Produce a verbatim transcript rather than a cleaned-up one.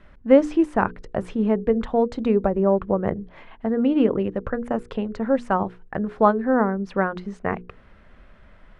This he sucked, as he had been told to do by the old woman, and immediately the princess came to herself and flung her arms round his neck.